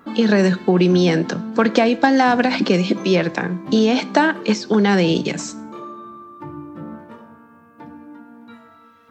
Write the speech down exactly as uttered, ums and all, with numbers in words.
y redescubrimiento, porque hay palabras que despiertan y esta es una de ellas.